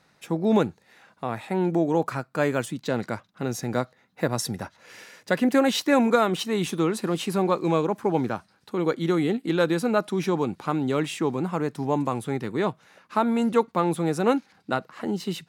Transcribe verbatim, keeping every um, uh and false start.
조금은 행복으로 가까이 갈 수 있지 않을까 하는 생각 해봤습니다. 자, 김태훈의 시대음감, 시대 이슈들 새로운 시선과 음악으로 풀어봅니다. 토요일과 일요일, 일라디오에서는 낮 두 시 오 분, 밤 열 시 오 분 하루에 두 번 방송이 되고요. 한민족 방송에서는 낮 한 시 십